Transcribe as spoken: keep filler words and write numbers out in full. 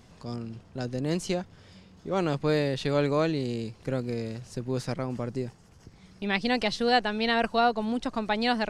con la tenencia. Y bueno, después llegó el gol y creo que se pudo cerrar un partido. Me imagino que ayuda también haber jugado con muchos compañeros de